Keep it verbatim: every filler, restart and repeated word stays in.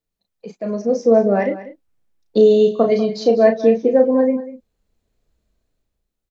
Estamos no sul agora. E quando a gente chegou aqui, eu fiz algumas